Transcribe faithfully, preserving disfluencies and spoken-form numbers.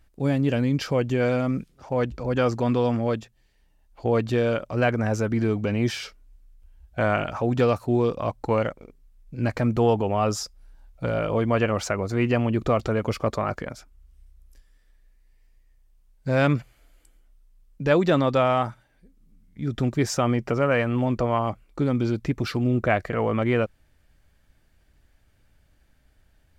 olyannyira nincs, hogy, hogy, hogy azt gondolom, hogy, hogy a legnehezebb időkben is, ha úgy alakul, akkor nekem dolgom az, hogy Magyarországot védjem, mondjuk tartalékos katonáként. De ugyanoda jutunk vissza, amit az elején mondtam a különböző típusú munkákról, meg élet